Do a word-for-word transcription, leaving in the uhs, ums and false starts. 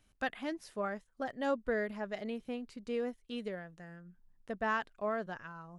But henceforth let no bird have anything to do with either of them, the bat or the owl.